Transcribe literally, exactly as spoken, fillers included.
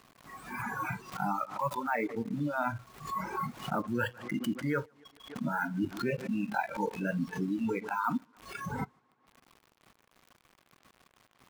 à, con số này cũng à, vượt cái chỉ tiêu mà nghị quyết đại hội lần thứ mười tám